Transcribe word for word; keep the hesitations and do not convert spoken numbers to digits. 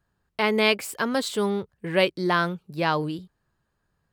Annex ꯑꯃꯁꯨꯡ ꯔꯩꯢꯠꯂꯥꯡ ꯌꯥꯎꯏ꯫